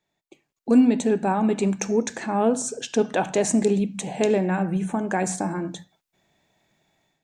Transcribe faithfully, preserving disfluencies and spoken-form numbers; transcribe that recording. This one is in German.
Unmittelbar mit dem Tod Karls stirbt auch dessen Geliebte Helena wie von Geisterhand.